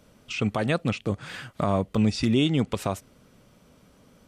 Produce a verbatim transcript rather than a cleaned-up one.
Совершенно понятно, что по населению, по составу